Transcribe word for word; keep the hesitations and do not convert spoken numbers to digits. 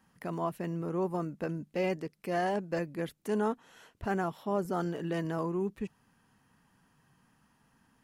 کمافن مروان بمبید که بگرتنا پناخازان لنوروپ